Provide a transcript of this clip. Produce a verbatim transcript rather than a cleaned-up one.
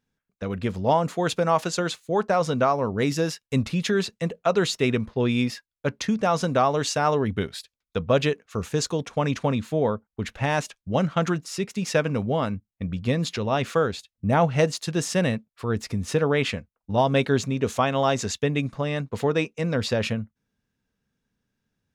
that would give law enforcement officers four thousand dollars raises and teachers and other state employees a two thousand dollars salary boost. The budget for fiscal twenty twenty-four, which passed one hundred sixty-seven to one and begins July first, now heads to the Senate for its consideration. Lawmakers need to finalize a spending plan before they end their session.